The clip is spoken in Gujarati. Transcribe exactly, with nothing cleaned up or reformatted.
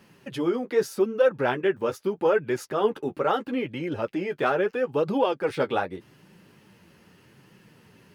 જોયું કે સુંદર બ્રાન્ડેડ વસ્તુ પર ડિસ્કાઉન્ટ ઉપરાંતની ડીલ હતી ત્યારે તે વધુ આકર્ષક લાગી.